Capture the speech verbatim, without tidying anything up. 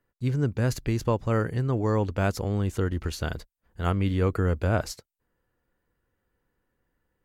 Even the best baseball player in the world bats only thirty percent, and I'm mediocre at best.